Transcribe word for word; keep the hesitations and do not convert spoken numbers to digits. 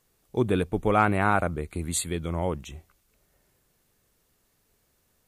o delle popolane arabe che vi si vedono oggi.